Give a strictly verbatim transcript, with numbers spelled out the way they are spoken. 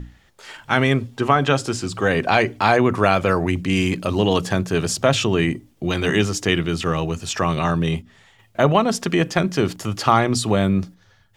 I mean, divine justice is great. I, I would rather we be a little attentive, especially when there is a state of Israel with a strong army. I want us to be attentive to the times when